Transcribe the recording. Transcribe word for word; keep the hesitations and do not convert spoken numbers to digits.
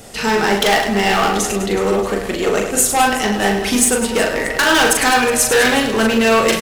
Time I get mail, I'm just going to do a little quick video like this one and then piece them together. I don't know, it's kind of an experiment. Let me know if